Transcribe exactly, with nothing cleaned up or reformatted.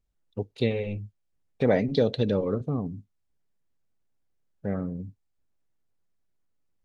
Ok, cái bảng cho thuê đồ đó phải không? Rồi.